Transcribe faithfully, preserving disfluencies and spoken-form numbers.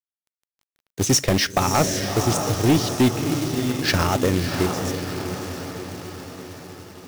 Das ist kein Spaß, das ist richtig Schaden.